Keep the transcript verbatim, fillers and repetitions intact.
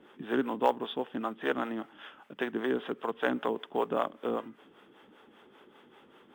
izredno dobro sofinancirani, teh devetdeset procentov, tako da